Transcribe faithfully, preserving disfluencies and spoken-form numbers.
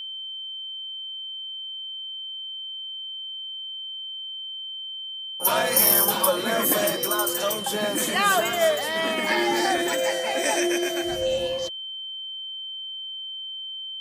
Right hand with my left hand, Glasgow Jazz. Out here.